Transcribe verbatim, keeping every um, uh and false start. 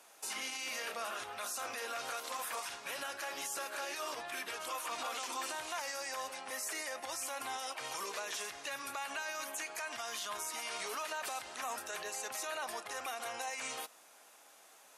Sieba, nasambela ka trois fois, mena kanisa kayo plus de trois fois par jour. Monanga yoyo, messi e bosana, koloba je t'aime bana yo tikana jansi, yolo na ba plante déception na motema na ngai.